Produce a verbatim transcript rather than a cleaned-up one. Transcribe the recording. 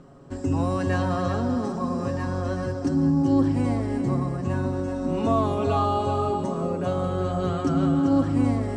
मौला मौला तू है मौला, मौला मौला तू है।